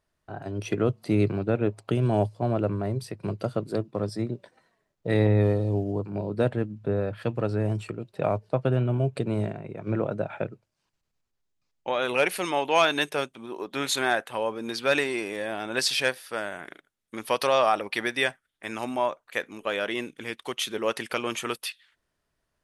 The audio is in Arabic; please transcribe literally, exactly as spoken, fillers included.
أنشيلوتي مدرب قيمة وقامة لما يمسك منتخب زي البرازيل. آه، ومدرب آه، خبرة زي أنشيلوتي أعتقد إنه ممكن ي- يعملوا أداء حلو. هو الغريب في الموضوع ان انت بتقول سمعت، هو بالنسبه لي انا لسه شايف آه، من فتره على ويكيبيديا ان هم كانوا مغيرين الهيد كوتش دلوقتي لكارلو انشيلوتي.